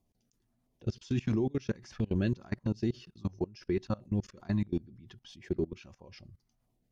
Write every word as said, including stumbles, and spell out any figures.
Das psychologische Experiment eigne sich, so Wundt später, nur für einige Gebiete psychologischer Forschung.